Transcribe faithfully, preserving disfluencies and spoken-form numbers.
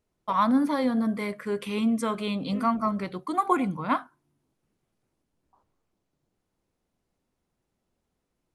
아는 사이였는데 그 개인적인 인간관계도 끊어버린 거야?